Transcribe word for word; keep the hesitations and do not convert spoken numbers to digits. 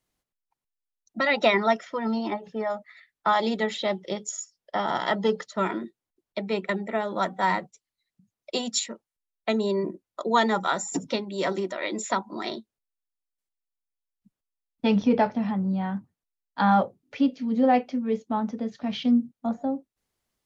but again, like for me, I feel uh, leadership, it's uh, a big term, a big umbrella that each, I mean, one of us can be a leader in some way. Thank you, Doctor Hania. Uh, Pete, would you like to respond to this question also?